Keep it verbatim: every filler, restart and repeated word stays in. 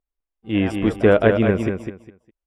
И спустя одиннадцать